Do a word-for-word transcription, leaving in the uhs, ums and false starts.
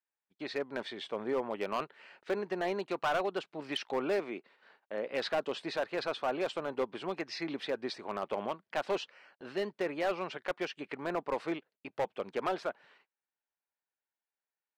έμπνευσης των δύο ομογενών φαίνεται να είναι και ο παράγοντας που δυσκολεύει ε, εσχάτως στις αρχές ασφαλείας τον εντοπισμό και τη σύλληψη αντίστοιχων ατόμων, καθώς δεν ταιριάζουν σε κάποιο συγκεκριμένο προφίλ υπόπτων. Και μάλιστα